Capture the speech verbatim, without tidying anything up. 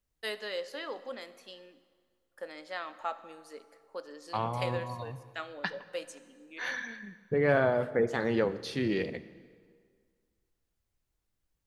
对对，所以我不能听可能像 pop music 或者是 Taylor Swift 哦，当我的背景音乐。这个非常有趣耶。